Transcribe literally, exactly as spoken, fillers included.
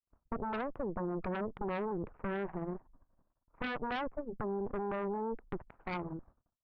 It might have been a great moment for her, for it might have been a moment of triumph.